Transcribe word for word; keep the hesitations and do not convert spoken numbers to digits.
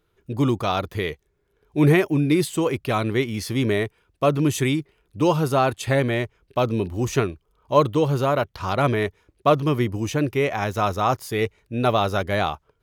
گلوکار تھے انہیں انیس سو اکانوے عیسوی میں پدم شری، دو ہزار چھ میں پدم بھوشن اور دو ہزار اٹھارہ میں پدم وبھوشن کے اعزازات سے نوازا گیا۔